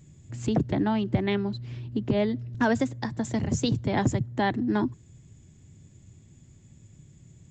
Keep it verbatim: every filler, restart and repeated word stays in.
existe, ¿no? Y tenemos, y que él a veces hasta se resiste a aceptar, ¿no?